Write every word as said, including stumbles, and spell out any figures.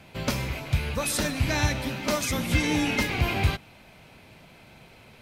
Δώσε λιγάκι προσοχή.